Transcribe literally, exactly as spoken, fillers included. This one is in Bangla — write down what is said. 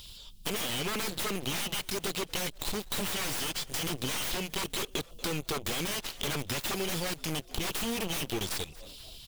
আমি এমন একজন বই বিক্রেতাকে পেয়ে খুব খুশি হয়েছি যিনি বই সম্পর্কে অত্যন্ত জ্ঞানী এবং দেখে মনে হয় তিনি প্রচুর বই পড়েছেন।